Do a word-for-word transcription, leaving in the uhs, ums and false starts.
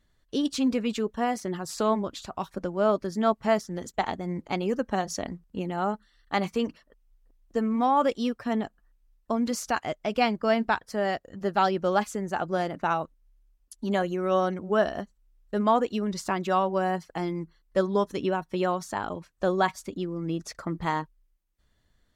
each individual person has so much to offer the world. There's no person that's better than any other person, you know? And I think the more that you can understand, again, going back to the valuable lessons that I've learned about, you know, your own worth, the more that you understand your worth and the love that you have for yourself, the less that you will need to compare.